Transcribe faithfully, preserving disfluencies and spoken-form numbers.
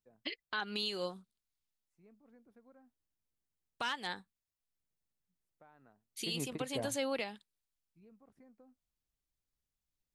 Ya. Amigo. ¿cien por ciento segura? Pana. Pana. ¿Qué Sí, cien por ciento significa? segura. ¿cien por ciento?